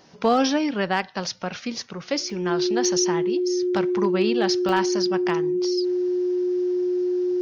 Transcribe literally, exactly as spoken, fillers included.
Proposa i redacta els perfils professionals necessaris per proveir les places vacants.